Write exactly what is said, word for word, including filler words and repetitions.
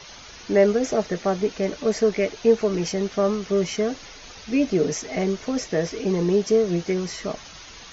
Members of the public can also get information from brochures, videos and posters in a major retail shop.